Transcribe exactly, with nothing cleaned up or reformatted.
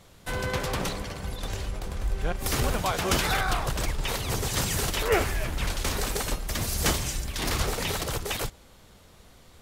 What am I looking at?